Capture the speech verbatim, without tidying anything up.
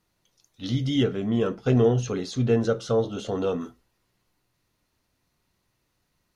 Lydie avait mis un prénom sur les soudaines absences de son homme.